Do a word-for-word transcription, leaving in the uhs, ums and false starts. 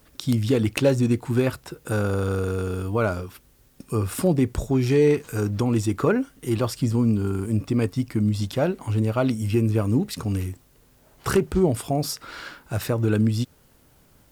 qui, via les classes de découverte, euh, voilà, euh, font des projets euh, dans les écoles. Et lorsqu'ils ont une, une thématique musicale, en général, ils viennent vers nous, puisqu'on est très peu en France à faire de la musique